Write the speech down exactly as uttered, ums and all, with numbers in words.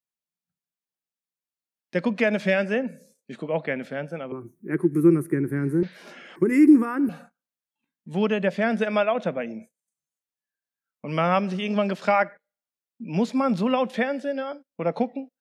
Der guckt gerne Fernsehen. Ich gucke auch gerne Fernsehen, aber er guckt besonders gerne Fernsehen. Und irgendwann wurde der Fernseher immer lauter bei ihm. Und man haben sich irgendwann gefragt, muss man so laut Fernsehen hören oder gucken?